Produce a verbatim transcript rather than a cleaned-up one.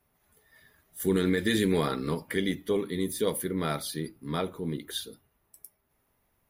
Fu nel medesimo anno che Little iniziò a firmarsi Malcolm X.